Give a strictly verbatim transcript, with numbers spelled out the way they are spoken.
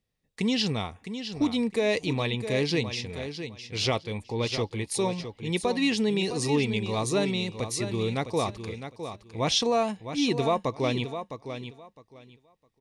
Княжна, княжна, худенькая и маленькая женщина, с сжатым в кулачок лицом и неподвижными злыми глазами под седую накладкой, вошла и едва поклонив